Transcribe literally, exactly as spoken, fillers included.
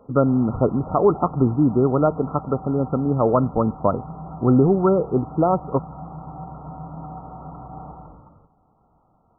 مش هقول حقبة جديدة ولكن حقبة خلينا نسميها واحد نقطة خمسة، واللي هو الكلاس اوف